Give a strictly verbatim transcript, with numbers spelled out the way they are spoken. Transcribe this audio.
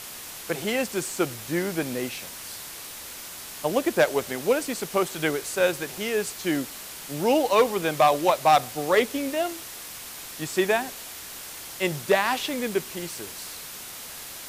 but he is to subdue the nations. Now look at that with me. What is he supposed to do? It says that he is to rule over them by what? By breaking them. You see that? And dashing them to pieces.